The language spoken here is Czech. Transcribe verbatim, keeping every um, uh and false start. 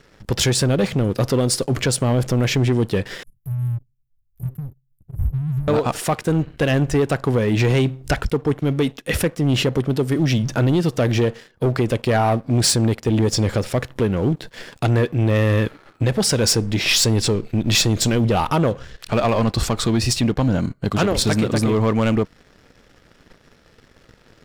Potřebuješ se nadechnout a tohle to občas máme v tom našem životě. A fakt ten trend je takovej, že hej, tak to pojďme být efektivnější a pojďme to využít. A není to tak, že OK, tak já musím některé věci nechat fakt plynout a ne, ne, neposede se, když se něco, když se něco neudělá. Ano. Ale, ale ono to fakt souvisí s tím dopaminem. Jakože prostě taky, s, taky. s hormonem do...